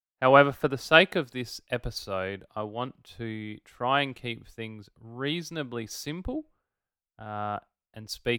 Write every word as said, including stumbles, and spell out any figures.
However, for the sake of this episode, I want to try and keep things reasonably simple uh, and speak